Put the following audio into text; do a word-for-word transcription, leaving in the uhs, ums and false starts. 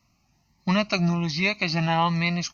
Una tecnologia que generalment és